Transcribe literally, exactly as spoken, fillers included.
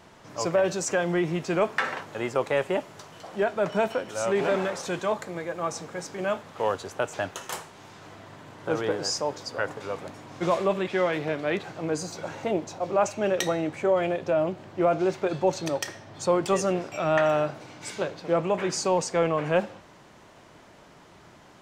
Okay. So they're just getting reheated up. Are these okay for you? Yeah, they're perfect. Lovely. Just leave them next to a duck and they get nice and crispy now. Gorgeous, that's them. There's a bit of salt as well. Perfect, lovely. We've got a lovely puree here made, and there's just a hint. At the last minute, when you're pureeing it down, you add a little bit of buttermilk, so it doesn't uh, split. We have lovely sauce going on here.